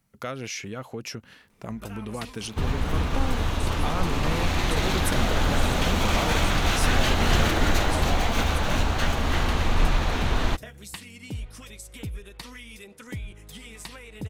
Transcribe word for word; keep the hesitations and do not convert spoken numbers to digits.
каже, що я хочу там побудувати житловий квартал, а не торговий центр. Every C D critics gave it a three, then three years later